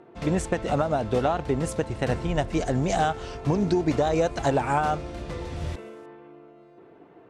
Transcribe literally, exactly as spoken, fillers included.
بنسبة أمام الدولار بنسبة ثلاثين بالمئة منذ بداية العام